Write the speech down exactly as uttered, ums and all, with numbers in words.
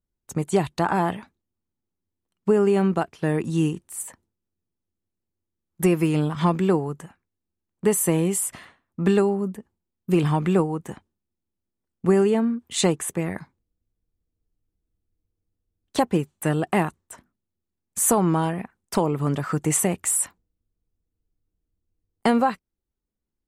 mitt hjärta är. William Butler Yeats. Det vill ha blod. Det sägs, blod vill ha blod. William Shakespeare. Kapitel ett. Sommar tolvhundrasjuttiosex. En vacker